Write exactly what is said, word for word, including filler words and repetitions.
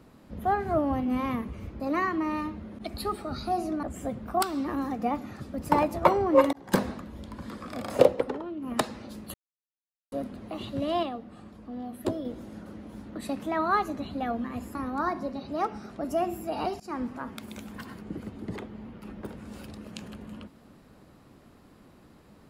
فرونا لما تشوفوا حجم تصكون هذا وتراجعونه وتسكرونه جد حلو ومفيد وشكله واجد حلو مع السنة واجد حلو وجهز أي شنطة.